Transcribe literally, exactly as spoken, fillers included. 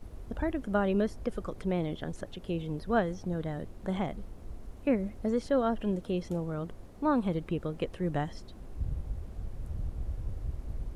The part of the body most difficult to manage on such occasions was, no doubt, the head. Here, as is so often the case in the world, long-headed people get through best.